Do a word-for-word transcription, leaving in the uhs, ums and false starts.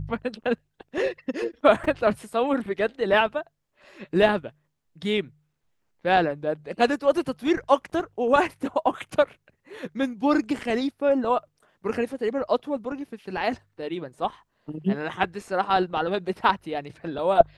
فانت فانت بتصور بجد لعبه لعبه جيم فعلا. ده ده خدت وقت تطوير اكتر ووقت اكتر من برج خليفه، اللي هو برج خليفه تقريبا اطول برج في في العالم تقريبا، صح؟ يعني انا لحد الصراحه المعلومات بتاعتي يعني، فاللي هو